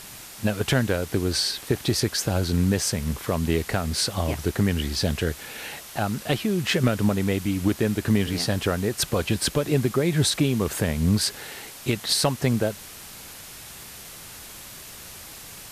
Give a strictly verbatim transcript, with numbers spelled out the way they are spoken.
Now, it turned out there was fifty-six thousand missing from the accounts of yeah. the community centre. Um, a huge amount of money maybe within the community yeah. centre and its budgets, but in the greater scheme of things, it's something that